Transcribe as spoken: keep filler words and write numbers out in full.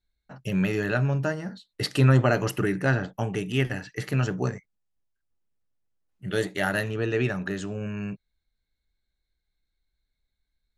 en medio de las montañas, es que no hay para construir casas, aunque quieras, es que no se puede. Entonces, y ahora el nivel de vida, aunque es un,